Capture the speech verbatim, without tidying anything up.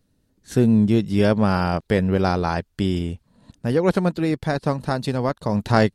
ซึ่งยืดเยื้อมาเป็นเวลาหลายปีนายกรัฐมนตรีแพทองธารชินวัตรของไทย